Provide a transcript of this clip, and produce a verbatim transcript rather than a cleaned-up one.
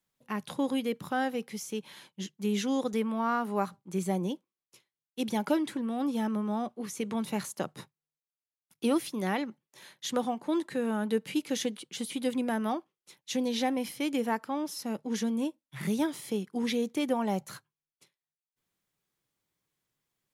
a trop rude épreuve et que c'est des jours, des mois, voire des années, eh bien, comme tout le monde, il y a un moment où c'est bon de faire stop. Et au final, je me rends compte que depuis que je, je suis devenue maman, je n'ai jamais fait des vacances où je n'ai rien fait, où j'ai été dans l'être.